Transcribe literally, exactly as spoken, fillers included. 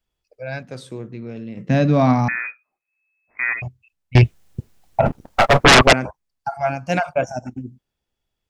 Veramente assurdi quelli. Tedo ha sì, la quarantena ha gasato tutti.